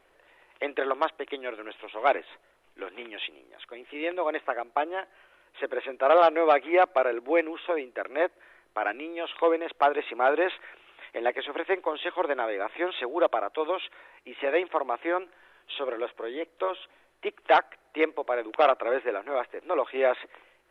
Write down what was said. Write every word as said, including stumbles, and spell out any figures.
entre los más pequeños de nuestros hogares, los niños y niñas. Coincidiendo con esta campaña, se presentará la nueva guía para el buen uso de Internet para niños, jóvenes, padres y madres, en la que se ofrecen consejos de navegación segura para todos y se da información sobre los proyectos Tic Tac, Tiempo para Educar a través de las nuevas tecnologías,